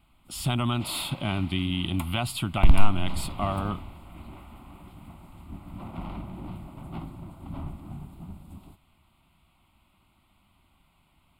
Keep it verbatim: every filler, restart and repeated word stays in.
sentiment and the investor dynamics are